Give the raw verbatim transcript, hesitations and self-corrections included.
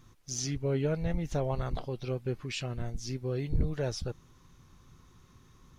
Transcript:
زیبایان نمی توانند خود را بپوشانند. زیبایی نور است و